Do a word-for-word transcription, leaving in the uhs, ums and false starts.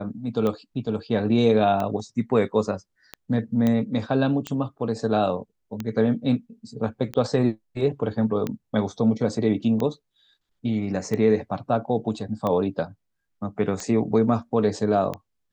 mitología, mitología griega o ese tipo de cosas. Me, me, me jala mucho más por ese lado. Aunque también en- respecto a series, por ejemplo, me gustó mucho la serie Vikingos y la serie de Espartaco, pucha, es mi favorita, ¿no? Pero sí, voy más por ese lado.